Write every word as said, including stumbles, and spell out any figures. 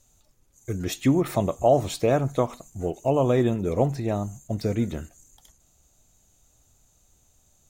It bestjoer fan de Alvestêrrentocht wol alle leden der romte jaan om te riden.